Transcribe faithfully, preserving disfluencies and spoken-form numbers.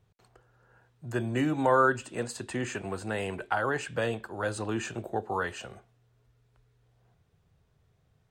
The new merged institution was named Irish Bank Resolution Corporation.